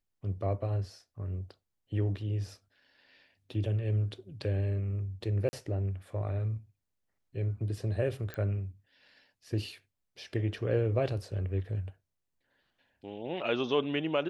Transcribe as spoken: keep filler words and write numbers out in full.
und Babas und Yogis, die dann eben den, den Westlern vor allem eben ein bisschen helfen können, sich spirituell weiterzuentwickeln. Also so ein Minimalismus